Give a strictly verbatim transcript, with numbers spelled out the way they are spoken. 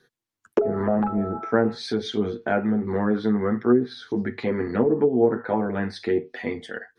Among his apprentices was Edmund Morrison Wimperis, who became a notable watercolor landscape painter.